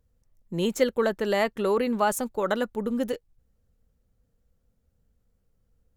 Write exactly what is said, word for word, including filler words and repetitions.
நீச்சல் குளத்துல குளோரின் வாசம் குடல புடுங்குது.